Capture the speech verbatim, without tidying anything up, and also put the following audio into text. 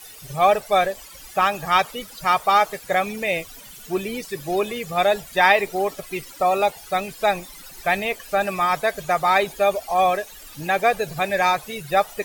घर पर सांघातिक छापाक क्रममे पुलिस गोली भरल चारि गोट पिस्तौलक संग संग कनेक सन मादक दबाइ सब आओर नगद धनराशि जब्त